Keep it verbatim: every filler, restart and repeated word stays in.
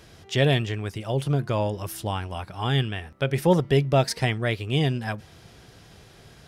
jet engine with the ultimate goal of flying like Iron Man. But before the big bucks came raking in at